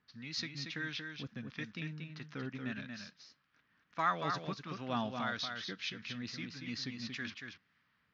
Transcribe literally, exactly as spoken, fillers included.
to new signatures within fifteen to thirty minutes. Firewalls equipped with a WildFire subscription can receive the new signatures